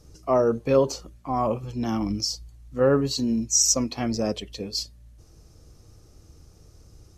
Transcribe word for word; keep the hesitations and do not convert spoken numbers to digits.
are built of nouns, verbs and sometimes adjectives.